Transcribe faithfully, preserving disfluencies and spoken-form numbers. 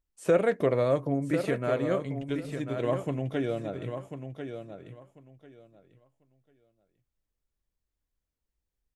Ser recordado como un Ser visionario, recordado como un incluso si tu visionario, trabajo nunca ayudó incluso a si tu nadie. trabajo nunca ayudó a nadie.